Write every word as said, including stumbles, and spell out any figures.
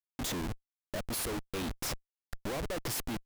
to episode eight, where I'd like to speak